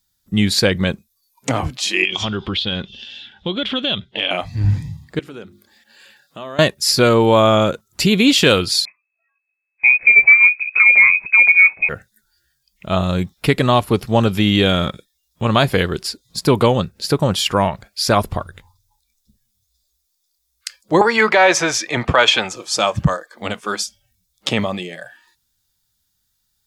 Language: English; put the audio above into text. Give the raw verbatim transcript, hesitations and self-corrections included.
news segment. Oh, jeez. one hundred percent. Well, good for them. Yeah. Good for them. All right. So, uh, T V shows. Uh, kicking off with one of the, uh, one of my favorites. Still going. Still going strong. South Park. What were you guys' impressions of South Park when it first came on the air?